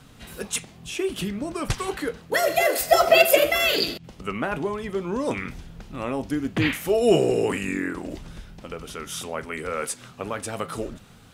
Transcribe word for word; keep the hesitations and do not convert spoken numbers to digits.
Ch cheeky motherfucker! Will you stop hitting me? The mat won't even run. And I'll do the deed for you. And ever so slightly hurt. I'd like to have a court.